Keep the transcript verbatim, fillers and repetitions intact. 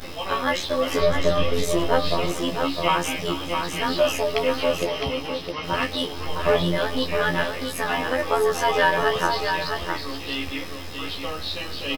पर परोसा जा रहा था।